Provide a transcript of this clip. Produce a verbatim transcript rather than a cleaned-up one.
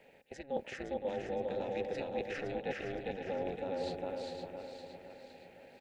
Is it not true, my well beloved, that we true, true, true, true,